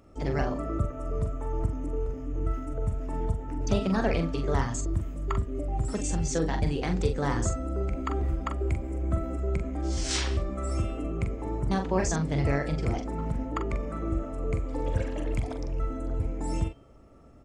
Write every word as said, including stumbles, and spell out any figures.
in a row. Take another empty glass. Put some soda in the empty glass. Now pour some vinegar into it.